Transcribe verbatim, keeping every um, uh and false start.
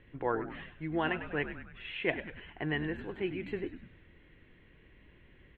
board, you want to click Ship, and then this will take you to the